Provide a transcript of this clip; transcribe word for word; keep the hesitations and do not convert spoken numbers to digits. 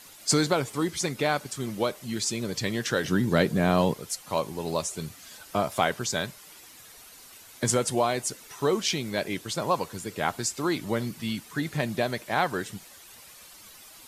So there's about a three percent gap between what you're seeing in the ten-year Treasury right now. Let's call it a little less than uh, five percent. And so that's why it's approaching that eight percent level, because the gap is three. When the pre-pandemic average